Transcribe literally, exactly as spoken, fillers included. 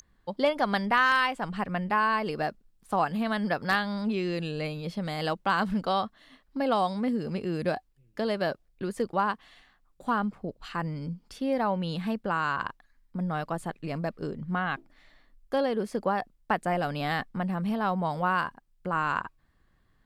เล่นกับมันได้สัมผัสมันได้หรือแบบสอนให้มันแบบนั่งยืนอะไรอย่างงี้ใช่ไหมแล้วปลามันก็ไม่ร้องไม่หือไม่อือด้วยก็เลยแบบรู้สึกว่าความผูกพันที่เรามีให้ปลามันน้อยกว่าสัตว์เลี้ยงแบบอื่นมากก็เลยรู้สึกว่าปัจจัยเหล่านี้มันทำให้เรามองว่าปลา